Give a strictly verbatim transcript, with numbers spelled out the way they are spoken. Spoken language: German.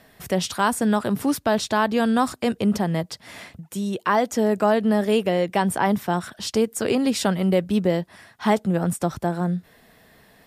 Auf der Straße noch, im Fußballstadion noch, im Internet. Die alte goldene Regel, ganz einfach, steht so ähnlich schon in der Bibel. Halten wir uns doch daran.